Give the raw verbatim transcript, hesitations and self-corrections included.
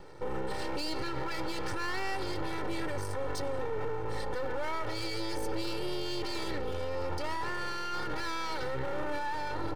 Even when you're crying, you're beautiful too. The world is beating you down and around.